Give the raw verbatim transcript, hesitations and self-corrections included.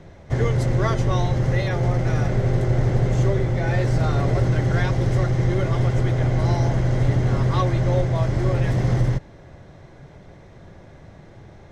Doing some brush hauling today. I want to show you guys uh, what the grapple truck can do and how much we can haul and uh, how we go about doing it.